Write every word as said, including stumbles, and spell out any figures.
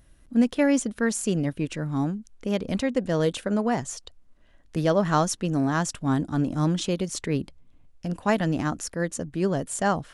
When the Careys had first seen their future home, they had entered the village from the west, the yellow house being the last one on the elm-shaded street, and quite on the outskirts of Beulah itself.